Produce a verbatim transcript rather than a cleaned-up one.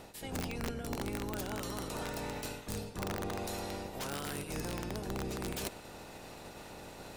think you know me well. Well, you don't know me.